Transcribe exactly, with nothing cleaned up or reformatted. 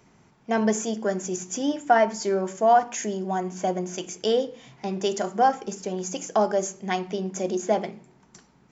Number sequence is T five zero four three one seven six A and date of birth is twenty six August nineteen thirty seven.